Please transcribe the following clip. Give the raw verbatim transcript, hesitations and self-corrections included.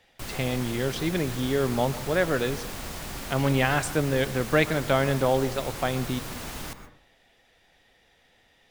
ten years, even a year, a month, whatever it is. And when you ask them, they're, they're breaking it down into all these little fine details.